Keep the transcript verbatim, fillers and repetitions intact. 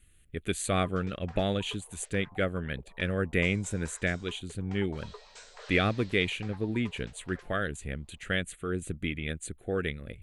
If the sovereign abolishes the state government and ordains and establishes a new one, the obligation of allegiance requires him to transfer his obedience accordingly.